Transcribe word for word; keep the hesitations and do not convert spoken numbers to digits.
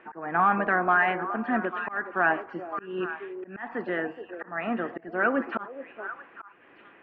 going on with our lives. And sometimes it's hard for us to see the messages from our angels because they're always talking.